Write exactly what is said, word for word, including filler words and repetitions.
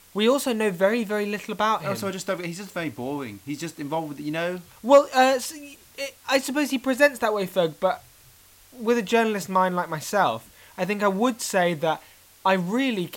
We also know very, very little about him. Oh, so I just don't, he's just very boring. He's just involved with, you know... Well, uh, so it, I suppose he presents that way, Ferg, but with a journalist mind like myself, I think I would say that I really